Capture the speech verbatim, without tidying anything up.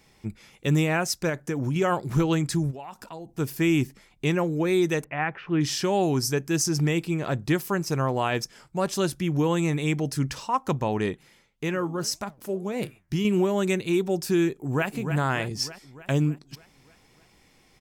in the aspect that we aren't willing to walk out the faith in a way that actually shows that this is making a difference in our lives, much less be willing and able to talk about it in a respectful way. Being willing and able to recognize and